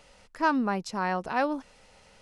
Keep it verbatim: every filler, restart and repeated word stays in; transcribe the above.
Come, my child, I will